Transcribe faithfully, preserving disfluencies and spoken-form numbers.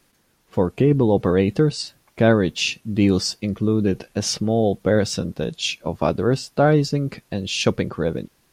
For cable operators, carriage deals included a small percentage of advertising and shopping revenue.